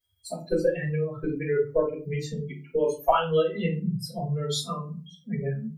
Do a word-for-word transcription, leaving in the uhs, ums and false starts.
After the annual has been reported missing, it was finally in its owner's arms again.